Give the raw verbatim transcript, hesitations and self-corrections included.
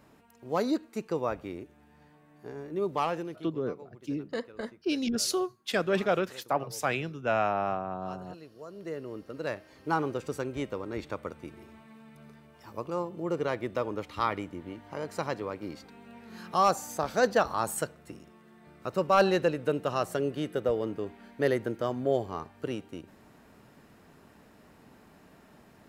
ವೈಯಕ್ತಿಕವಾಗಿ ನಿಮಗೆ ಭಾಳ ಜನ tudo aqui e nisso tinha duas garotas que estavam saindo da ಅದರಲ್ಲಿ ಒಂದೇನು ಅಂತಂದ್ರೆ ನಾನೊಂದಷ್ಟು ಸಂಗೀತವನ್ನು ಇಷ್ಟಪಡ್ತೀನಿ, ಯಾವಾಗಲೂ ಮೂಡುಗರಾಗಿದ್ದಾಗ ಒಂದಷ್ಟು ಹಾಡಿದ್ದೀವಿ, ಹಾಗಾಗಿ ಸಹಜವಾಗಿ ಇಷ್ಟ. ಆ ಸಹಜ ಆಸಕ್ತಿ ಅಥವಾ ಬಾಲ್ಯದಲ್ಲಿದ್ದಂತಹ ಸಂಗೀತದ ಒಂದು ಮೇಲೆ ಇದ್ದಂತಹ ಮೋಹ ಪ್ರೀತಿ